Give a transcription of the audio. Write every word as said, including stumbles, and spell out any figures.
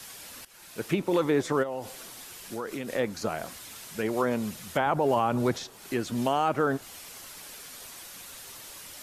The people of Israel were in exile. They were in Babylon, which is modern